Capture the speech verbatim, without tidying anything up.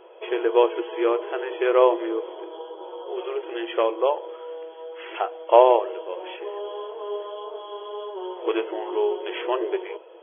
که لباس سیاه تنشه راه میفته. حضورتون انشاءالله فعال باشه، خودتون رو نشون بدید.